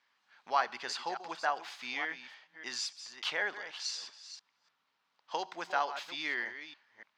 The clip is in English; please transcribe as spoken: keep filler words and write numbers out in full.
Why? Because hope without fear is careless. Hope without fear